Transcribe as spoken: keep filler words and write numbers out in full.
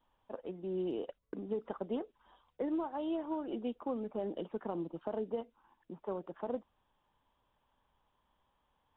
اللي للتقديم. المعايير هو اللي يكون مثلا الفكرة متفردة، مستوى تفرد